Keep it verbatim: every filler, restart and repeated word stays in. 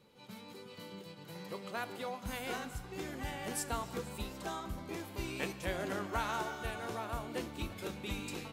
So clap your hands, clap your hands and stomp your feet, stomp your feet and turn around and around and keep the beat.